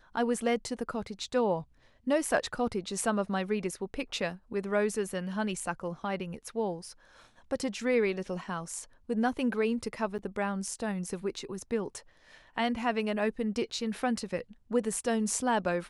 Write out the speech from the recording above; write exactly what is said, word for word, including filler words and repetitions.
I was led to the cottage door. No such cottage as some of my readers will picture, with roses and honeysuckle hiding its walls, but a dreary little house, with nothing green to cover the brown stones of which it was built, and having an open ditch in front of it, with a stone slab over